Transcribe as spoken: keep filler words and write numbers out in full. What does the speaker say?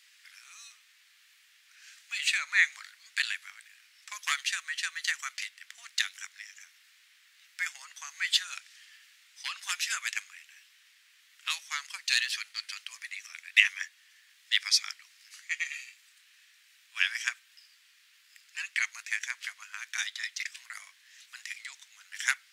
ไม่เชื่อแม่งหมดมันเป็นอะไรแบบนี้เพราะความเชื่อไม่เชื่อไม่ใช่ความผิดพูดจังครับเนี่ยครับไปโหนความไม่เชื่อโหนความเชื่อไปทำไมนะเอาความเข้าใจในส่วนตนส่วนตัวไม่ดีก่อนเลยเนี่ยไหมนี่ภาษาดูไหวไหมครับนั้นกลับมาเถอะครับกลับมาหากายใจจิตของเรามันถึงยุคของมันนะครับ